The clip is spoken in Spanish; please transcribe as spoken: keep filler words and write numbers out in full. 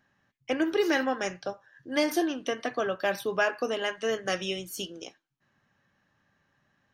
En un primer momento, Nelson intenta colocar su barco delante del navío insignia.